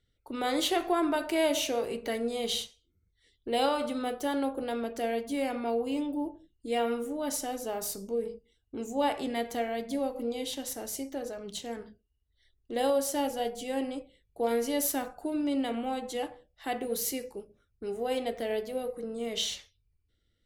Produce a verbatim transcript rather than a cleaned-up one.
kumaanisha kwamba kesho itanyesha. Leo Jumatano kuna matarajio ya mawingu ya mvua saa za asubuhi. Mvua inatarajiwa kunyesha saa sita za mchana. Leo saa za jioni kuanzia saa kumi na moja hadi usiku, mvua inatarajiwa kunyesha.